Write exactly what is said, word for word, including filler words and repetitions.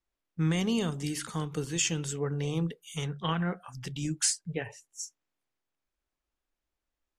Many of these compositions were named in honor of the Duke's guests.